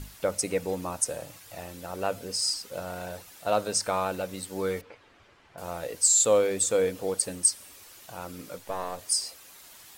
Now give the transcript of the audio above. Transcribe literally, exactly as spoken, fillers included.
Doctor Gabor Mate, and I love this. Uh, I love this guy. I love his work. Uh, it's so so important um, about